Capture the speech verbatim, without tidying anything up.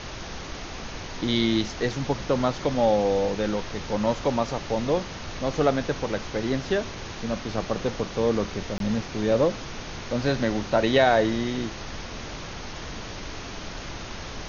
y es un poquito más como de lo que conozco más a fondo, no solamente por la experiencia, sino pues aparte por todo lo que también he estudiado. Entonces me gustaría ahí